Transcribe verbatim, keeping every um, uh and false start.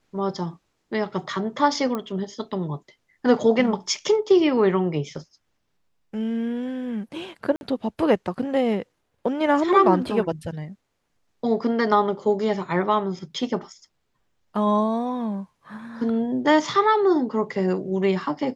맞아. 약간 단타식으로 좀 했었던 것 같아. 근데 거기는 음, 막 치킨 튀기고 이런 게 있었어. 음, 그럼 더 바쁘겠다. 근데 언니랑 한 번도 안 사람은 좀, 튀겨봤잖아요. 어, 근데 나는 거기에서 알바하면서 튀겨봤어. 아, 근데 사람은 그렇게 우리 하게